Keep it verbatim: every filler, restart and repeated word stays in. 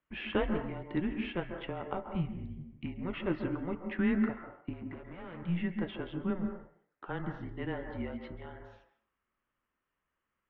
Ekishushani nihateera ekishushani kya apping emwe eshazirwemu ekicweka eyegami aha ndiijo etashazirwemu kandi ziine erangi ya kinyaatsi.